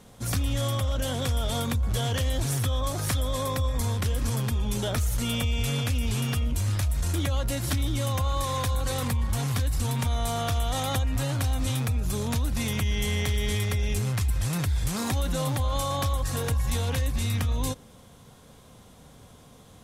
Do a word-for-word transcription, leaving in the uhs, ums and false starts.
زیارم در احساس و برون بستی یادت میارم حرف تو من به همین زودی خدا حافظ یار دیروز